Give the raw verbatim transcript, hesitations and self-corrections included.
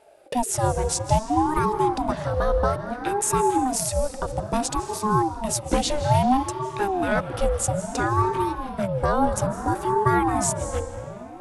The servants then moved Ranveer to the hammam and sent him a suit of the best sort, a special raiment, and napkins and towel cream and bowls of perfume burners.